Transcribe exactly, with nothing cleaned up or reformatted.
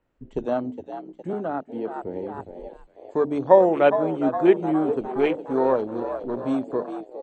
to them, do not be afraid. For behold, I bring you good news of great joy, which will be for